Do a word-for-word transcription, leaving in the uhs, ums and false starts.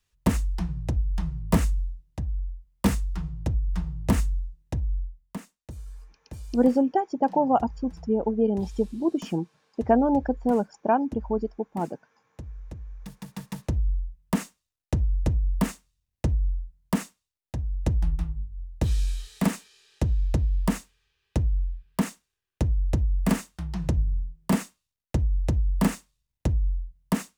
В результате такого отсутствия уверенности в будущем экономика целых стран приходит в упадок.